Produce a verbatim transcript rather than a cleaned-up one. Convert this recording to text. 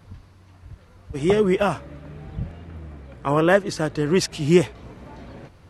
Here we are. Our life is at a risk here.